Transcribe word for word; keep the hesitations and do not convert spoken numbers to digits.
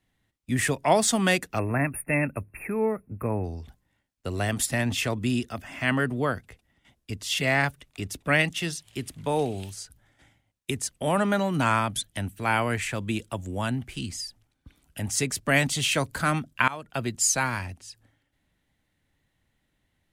You shall also make a lampstand of pure gold. The lampstand shall be of hammered work, its shaft, its branches, its bowls. Its ornamental knobs and flowers shall be of one piece, and six branches shall come out of its sides.